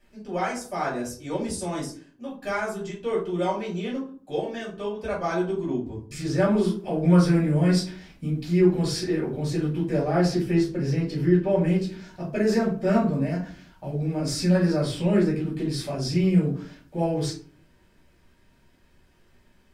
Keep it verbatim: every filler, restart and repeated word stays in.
Eventuais falhas e omissões no caso de torturar o menino, comentou o trabalho do grupo. Fizemos algumas reuniões em que o Conselho, o Conselho Tutelar se fez presente virtualmente, apresentando, né, algumas sinalizações daquilo que eles faziam, quais